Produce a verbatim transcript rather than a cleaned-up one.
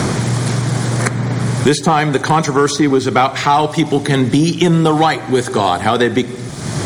This time the controversy was about how people can be in the right with God, how they be,